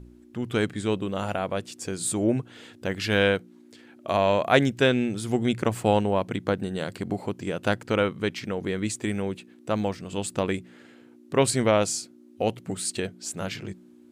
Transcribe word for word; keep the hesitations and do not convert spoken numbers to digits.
túto epizódu nahrávať cez Zoom, takže uh, ani ten zvuk mikrofónu a prípadne nejaké buchoty a tak, ktoré väčšinou viem vystrihnúť, tam možno zostali. Prosím vás, odpuste, snažili.